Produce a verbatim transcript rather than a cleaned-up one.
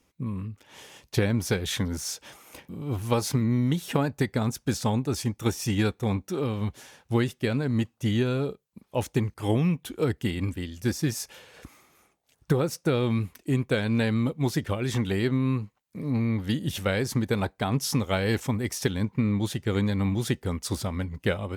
Jam Sessions. Was mich heute ganz besonders interessiert und äh, wo ich gerne mit dir auf den Grund äh, gehen will, das ist, du hast äh, in deinem musikalischen Leben, mh, wie ich weiß, mit einer ganzen Reihe von exzellenten Musikerinnen und Musikern zusammengearbeitet.